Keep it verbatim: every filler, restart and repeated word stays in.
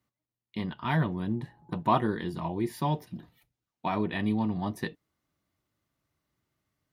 In Ireland, the butter is always salted. Why would anyone want it?